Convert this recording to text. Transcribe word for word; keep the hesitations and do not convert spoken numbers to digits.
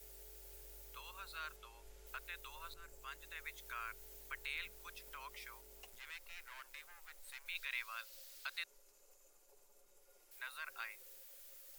ਦੋ ਹਜ਼ਾਰ ਦੋ ਅਤੇ ਦੋ ਹਜ਼ਾਰ ਪੰਜ ਦੇ ਵਿਚਕਾਰ ਪਟੇਲ ਕੁਝ ਟਾਕ ਸ਼ੋਅ ਜਿਵੇਂ ਕਿ ਰੌਂਡੇਵੂ ਵਿਦ ਸਿਮੀ ਗਰੇਵਾਲ ਅਤੇ ਨਜ਼ਰ ਆਏ।